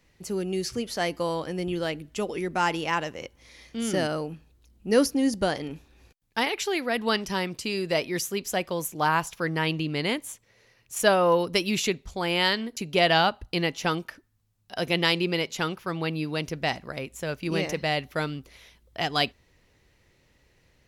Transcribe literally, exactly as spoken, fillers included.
into a new sleep cycle, and then you like jolt your body out of it. Mm. So no snooze button. I actually read one time too that your sleep cycles last for ninety minutes, so that you should plan to get up in a chunk, like a ninety minute chunk from when you went to bed, right? So if you went yeah. to bed from at like